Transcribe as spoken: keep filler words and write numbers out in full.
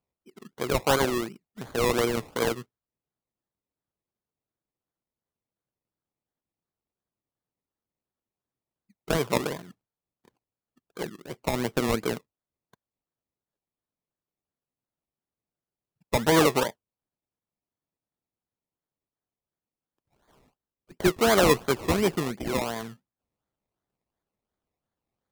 podría jugar el ese doble de Fred. Puede doble. Está en este momento. Tampoco lo juego. ¿Qué fue la destrucción definitiva?